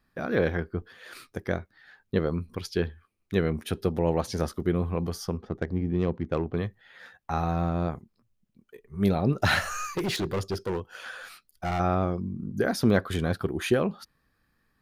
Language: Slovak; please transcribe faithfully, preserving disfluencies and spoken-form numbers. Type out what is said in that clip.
Ja neviem, ako taká, neviem, proste neviem, čo to bolo vlastne za skupinu, lebo som sa tak nikdy neopýtal úplne. A Milan, išli proste spolu. A ja som akože najskôr ušiel